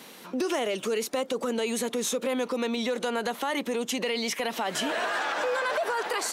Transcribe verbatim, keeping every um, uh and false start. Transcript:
Dov'era il tuo rispetto quando hai usato il suo premio come miglior donna d'affari per uccidere gli scarafaggi? Non avevo altra